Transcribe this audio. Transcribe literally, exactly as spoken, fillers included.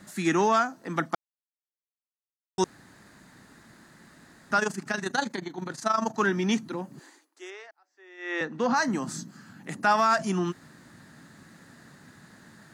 Figueroa en Valparaíso, Estadio Fiscal de Talca, que conversábamos con el ministro, que hace dos años estaba inundado